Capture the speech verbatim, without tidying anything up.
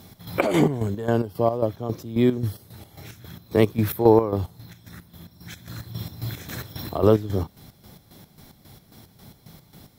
Dear Heavenly Father, I come to you. Thank you for Elizabeth.